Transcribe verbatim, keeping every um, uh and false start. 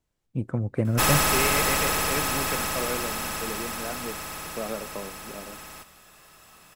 Y como que nota. Sí, es, es- es mucho mejor verlo en una tele bien grande que puedas ver todo, la verdad.